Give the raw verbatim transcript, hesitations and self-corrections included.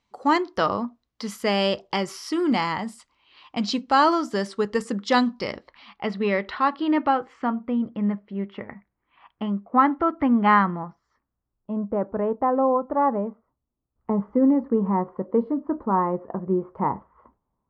cuanto to say as soon as, and she follows this with the subjunctive as we are talking about something in the future. En cuanto tengamos, interprétalo otra vez, as soon as we have sufficient supplies of these tests.